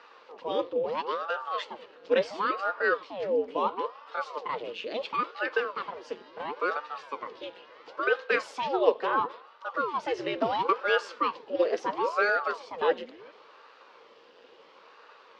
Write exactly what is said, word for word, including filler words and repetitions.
Assim, no local, vocês lidam ainda com essa visão da sociedade.